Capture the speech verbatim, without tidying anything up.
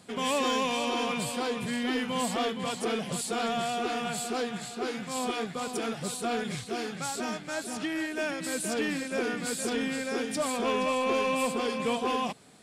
في محبة الحسين محبة الحسين ملا مسكينة مسكينة مسكينة